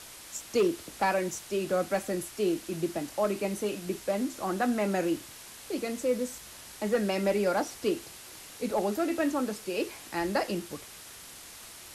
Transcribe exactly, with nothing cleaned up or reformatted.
state, current state or present state. It depends, or you can say it depends on the memory. So you can say this as a memory or a state. It also depends on the state and the input.